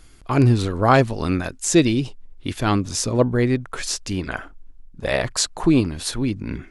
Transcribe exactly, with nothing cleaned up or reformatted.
On his arrival in that city, he found the celebrated Christina, the ex-queen of Sweden.